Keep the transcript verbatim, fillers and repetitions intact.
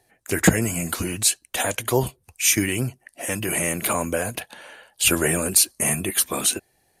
Their training includes tactical, shooting, hand-to-hand combat, surveillance, and explosives.